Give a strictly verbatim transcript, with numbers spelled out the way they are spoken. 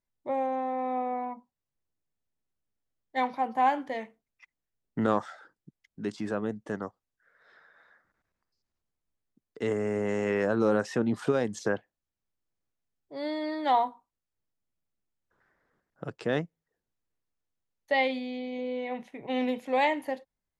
Uh, è un cantante? No, decisamente no. E allora, sei un influencer? Mm, no. Ok. Sei un, fi- un influencer?